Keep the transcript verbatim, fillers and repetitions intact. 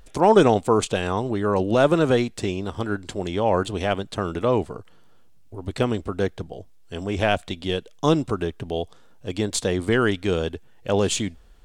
Thrown it on first down. We are eleven of eighteen, one hundred twenty yards. We haven't turned it over. We're becoming predictable, and we have to get unpredictable against a very good L S U